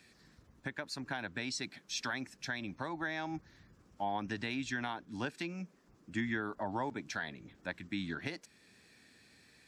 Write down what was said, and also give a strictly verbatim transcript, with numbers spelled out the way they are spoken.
Pick up some kind of basic strength training program. On the days you're not lifting, do your aerobic training. That could be your HIIT.